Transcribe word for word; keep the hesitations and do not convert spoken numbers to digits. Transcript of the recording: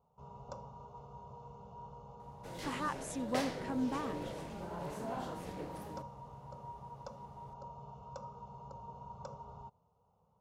Perhaps you won't come back.